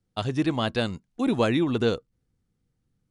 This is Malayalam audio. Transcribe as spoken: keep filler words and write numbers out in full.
സാഹചര്യം മാറ്റാൻ ഒരു വഴിയുള്ളത്